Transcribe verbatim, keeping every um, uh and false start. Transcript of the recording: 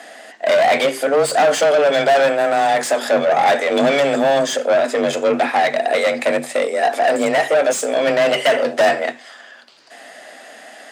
اجيب فلوس او شغل من باب ان انا اكسب خبرة عادي. المهم ان هو وقتي مشغول بحاجة ايا كانت هي في انهي ناحية، بس المهم ان هي ناحية لقدام يعني.